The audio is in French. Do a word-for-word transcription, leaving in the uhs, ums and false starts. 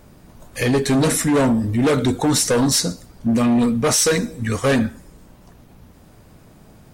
Elle est un affluent du lac de Constance dans le bassin du Rhin.